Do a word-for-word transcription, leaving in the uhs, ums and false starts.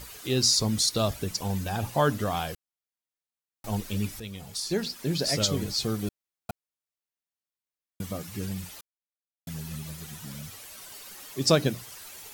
is some stuff that's on that hard drive on anything else. There's there's actually so, a service about getting. It's like an